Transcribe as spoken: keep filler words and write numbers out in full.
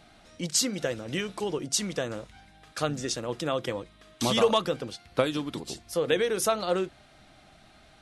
いちみたいな、流行度いちみたいな感じでしたね。沖縄県は黄色マークになってました。大丈夫ってこと？そう、レベルさんある